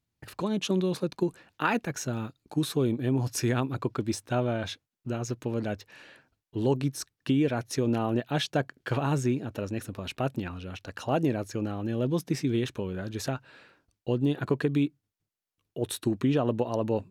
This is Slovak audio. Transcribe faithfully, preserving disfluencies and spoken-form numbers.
v konečnom dôsledku aj tak sa ku svojim emóciám ako keby staváš, dá sa povedať, logicky, racionálne, až tak kvázi, a teraz nechcem povedať špatne, ale že až tak chladne racionálne, lebo ty si vieš povedať, že sa od nej ako keby odstúpiš, alebo, alebo